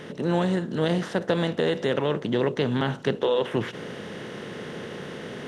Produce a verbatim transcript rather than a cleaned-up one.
no es, no es exactamente de terror, que yo creo que es más que todo sus